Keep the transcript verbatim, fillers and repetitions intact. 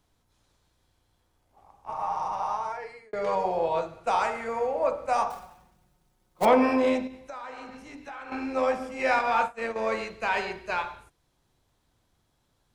哎呦だよだ、今日第一弾の幸せをいたいた。